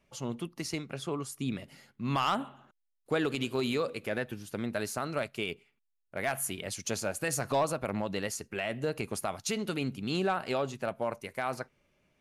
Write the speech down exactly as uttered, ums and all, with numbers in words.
sono tutte sempre solo stime, ma quello che dico io e che ha detto giustamente Alessandro è che, ragazzi, è successa la stessa cosa per Model S Plaid che costava centoventimila e oggi te la porti a casa